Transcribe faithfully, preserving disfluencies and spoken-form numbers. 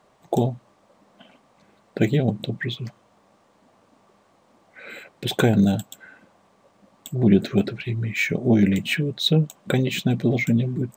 Укол. Таким вот образом. Пускай она будет в это время еще увеличиваться. Конечное положение будет